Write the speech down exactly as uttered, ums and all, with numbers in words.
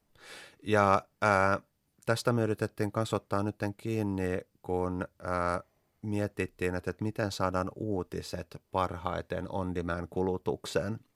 Ja ää, tästä me yritettiin kanssa ottaa nyt kiinni, kun ää, mietittiin, että, että miten saadaan uutiset parhaiten on-demand-kulutukseen.